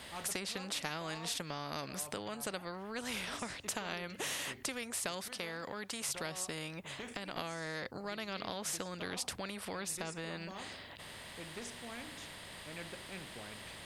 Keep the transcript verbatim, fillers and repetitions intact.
relaxation challenged moms, the ones that have a really hard time doing self-care or de-stressing and are running on all cylinders twenty-four seven. At this point and at the end point,